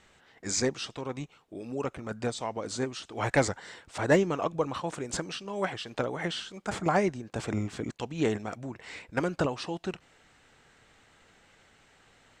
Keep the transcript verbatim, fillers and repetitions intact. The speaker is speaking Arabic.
ازاي بالشطاره دي وامورك الماديه صعبه ازاي بالشطارة وهكذا. فدايما اكبر مخاوف الانسان مش ان هو وحش، انت لو وحش انت في العادي، انت في ال- في الطبيعي المقبول، انما انت لو شاطر